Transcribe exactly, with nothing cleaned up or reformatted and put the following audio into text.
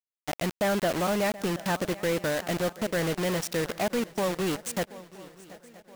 and found that long-acting capitagraver and rilpivirine administered every four weeks had